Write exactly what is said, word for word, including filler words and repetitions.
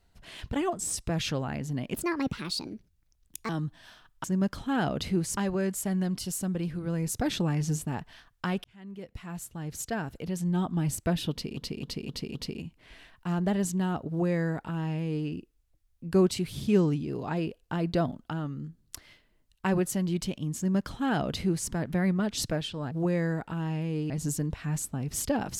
but I don't specialize in it. It's not my passion. Um, McLeod, who I would send them to somebody who really specializes that. I can get past life stuff. It is not my specialty. T, t, t, t. Um, that is not where I go to heal you. I, I don't. Um, I would send you to Ainsley McLeod, who spe- very much specializes where I is in past life stuff.